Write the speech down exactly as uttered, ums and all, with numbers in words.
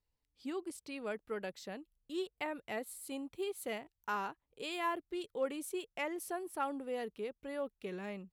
Hugh Stewart production, E M S सिन्थी सए आ A R P Odissi L सन साउंडवेयर के प्रयोग कयलनि।